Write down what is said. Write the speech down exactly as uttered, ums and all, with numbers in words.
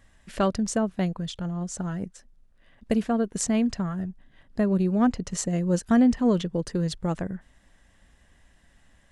He felt himself vanquished on all sides, but he felt at the same time that what he wanted to say was unintelligible to his brother.